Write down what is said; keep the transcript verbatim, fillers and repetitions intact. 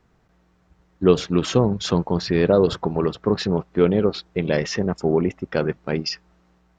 Los Luzón son considerados como los próximos pioneros en la escena futbolística del país.